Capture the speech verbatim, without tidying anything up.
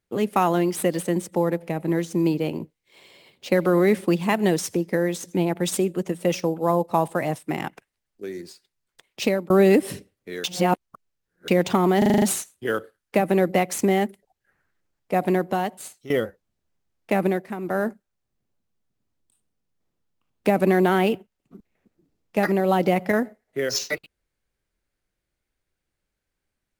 following Citizens Board of Governors meeting. Chair Brewer, if we have no speakers, may I proceed with official roll call for F MAP? Please. Chair Baroof. Here. Chair Thomas. Here. Governor Beck-Smith. Governor Butts. Here. Governor Cumber. Governor Knight. Governor Lydecker. Here.